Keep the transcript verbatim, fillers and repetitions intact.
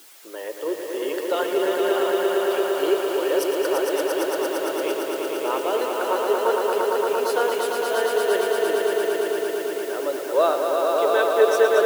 मैं तो देखता ही रह गया कि एक वयस्क खाते की तुलना में नाबालिग खाते पर कितनी सारी सुविधाएं मिल रही थी। मेरा मन हुआ कि मैं फिर से